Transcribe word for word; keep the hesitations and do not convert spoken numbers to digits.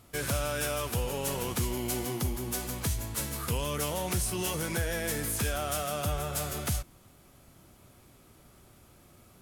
Гая воду, хором слогнеться.